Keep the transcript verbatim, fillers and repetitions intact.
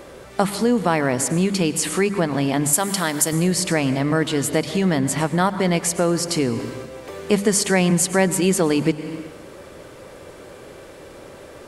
A flu virus mutates frequently, and sometimes a new strain emerges that humans have not been exposed to. If the strain spreads easily between